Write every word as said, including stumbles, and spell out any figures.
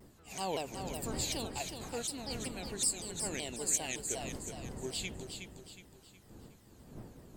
However, the first show I personally remember seeing her in was Seinfeld, where she